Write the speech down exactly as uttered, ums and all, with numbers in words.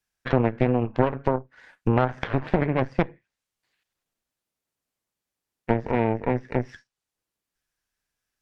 sometiendo un puerto, más contaminación. Es, es, es, es